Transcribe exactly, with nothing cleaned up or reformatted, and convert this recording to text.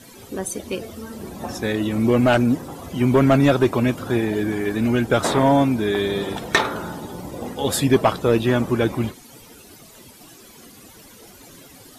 bah, c'était... C'est une bonne, man... une bonne manière de connaître de, de nouvelles personnes, de... aussi de partager un peu la culture.